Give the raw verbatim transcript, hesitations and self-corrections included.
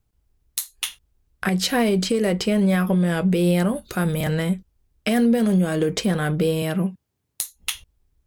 Achai tye latin nyako me abiro pa mine. En bene onywalo tyen abiro.